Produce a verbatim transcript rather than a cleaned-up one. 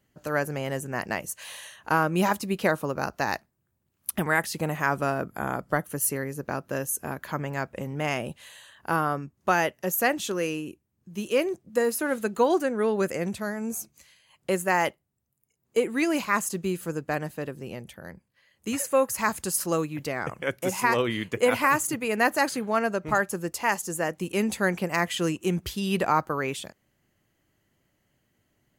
the resume and isn't that nice. Um, you have to be careful about that. And we're actually going to have a, a breakfast series about this uh, coming up in May. Um, but essentially, the in the sort of the golden rule with interns is that it really has to be for the benefit of the intern. These folks have to slow you down. Have to it ha- slow you down. It has to be. And that's actually one of the parts of the test is that the intern can actually impede operation.